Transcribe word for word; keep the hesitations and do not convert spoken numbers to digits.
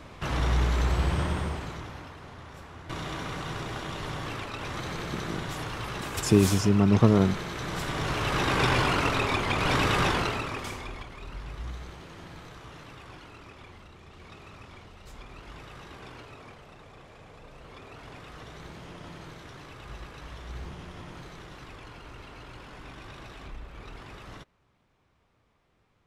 Sí, sí, sí, manejan.